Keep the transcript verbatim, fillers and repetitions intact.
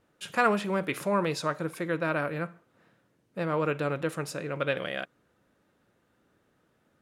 I kind of wish he went before me so I could have figured that out, you know? Maybe I would have done a different set, you know, but anyway, uh,